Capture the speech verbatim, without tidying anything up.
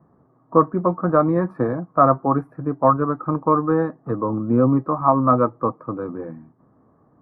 কর্তৃপক্ষ জানিয়েছে তারা পরিস্থিতি পর্যবেক্ষণ করবে এবং নিয়মিত হালনাগাদ তথ্য দেবে।